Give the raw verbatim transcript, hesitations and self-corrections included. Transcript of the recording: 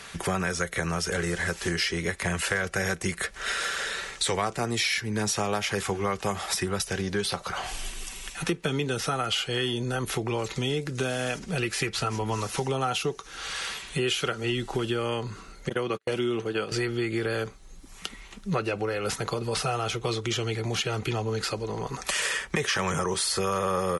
van ezeken az elérhetőségeken, feltehetik. Szovátán is minden szálláshely foglalt a szilveszteri időszakra? Hát éppen minden szálláshely nem foglalt még, de elég szép számban vannak foglalások, és reméljük, hogy a, mire oda kerül, hogy az év végére nagyjából el lesznek adva a szállások, azok is, amiket most jelen pillanatban még szabadon vannak. Mégsem olyan rossz